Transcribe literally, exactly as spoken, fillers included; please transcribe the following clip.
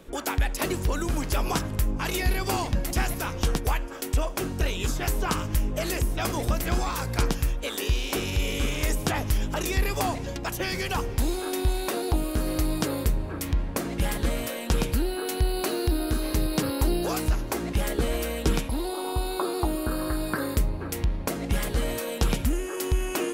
Uta betha di volume jama. Ariere bo testa. One, two, three, shesa. Elisa mo khote waka. Elisa. Ariere bo bathegina.